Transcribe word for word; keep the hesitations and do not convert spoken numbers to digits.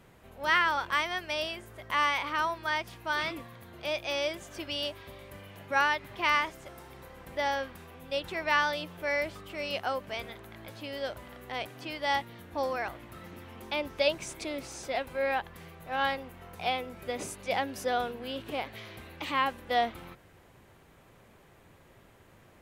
Wow, I'm amazed at how much fun it is to be broadcast the Nature Valley First Tree Open to the uh, to the whole world. And thanks to Severn and the STEM Zone, we can have the